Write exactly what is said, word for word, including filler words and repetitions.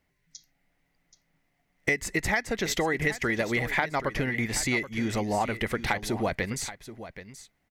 It's it's had such a storied history that we have had an opportunity to see it use a lot of different types of weapons.